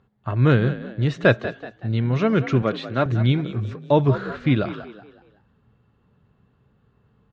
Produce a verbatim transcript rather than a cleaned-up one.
A my, niestety, nie możemy czuwać nad nim w owych chwilach.